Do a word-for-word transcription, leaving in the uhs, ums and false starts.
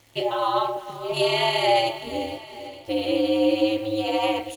A mnie, ty mnie